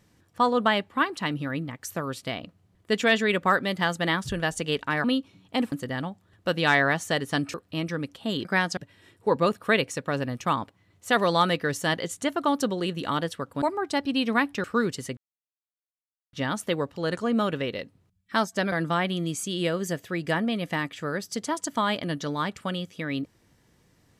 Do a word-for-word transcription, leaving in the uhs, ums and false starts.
followed by a primetime hearing next Thursday. The Treasury Department has been asked to investigate I R S and incidental, but the I R S said it's under Andrew McCabe, who are both critics of President Trump. Several lawmakers said it's difficult to believe the audits were former Deputy Director True to suggest they were politically motivated. House Democrats are inviting the C E Os of three gun manufacturers to testify in a July twentieth hearing